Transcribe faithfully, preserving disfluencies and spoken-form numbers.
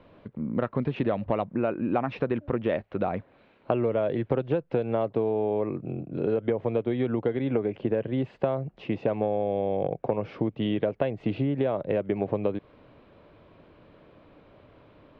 raccontaci un po' la, la, la nascita del progetto, dai. Allora, il progetto è nato, l'abbiamo fondato io e Luca Grillo, che è il chitarrista. Ci siamo conosciuti in realtà in Sicilia e abbiamo fondato